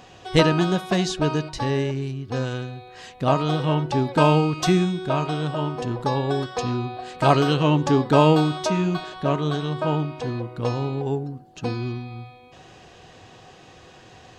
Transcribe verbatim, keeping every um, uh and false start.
Hit him in the face with a tater. Got a little home to go to, got a little home to go to, got a little home to go to, got a little home to go to.